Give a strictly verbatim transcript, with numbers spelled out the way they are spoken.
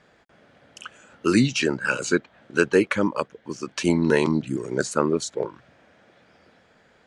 Legend has it that they come up with the team name during a thunderstorm.